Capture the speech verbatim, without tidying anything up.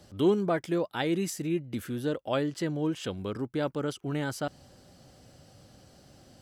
दोन बाटल्यो iris reed diffuser ऑयलचें मोल शंबर रुपयां परस उणें आसा?